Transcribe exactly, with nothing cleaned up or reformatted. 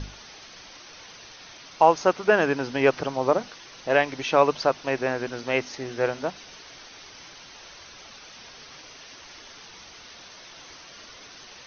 Al satı denediniz mi yatırım olarak? Herhangi bir şey alıp satmayı denediniz mi Etsy üzerinden?